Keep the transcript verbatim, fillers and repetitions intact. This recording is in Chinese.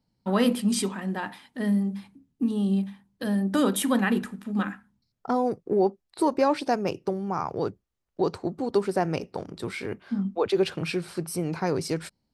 我也挺喜欢的。嗯，你嗯都有去过哪里徒步吗？嗯，我坐标是在美东嘛，我我徒步都是在美东，就是嗯。我这个城市附近，它有一些。